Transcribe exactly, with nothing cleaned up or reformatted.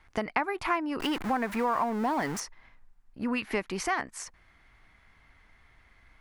then every time you eat one of your own melons, you eat fifty cents.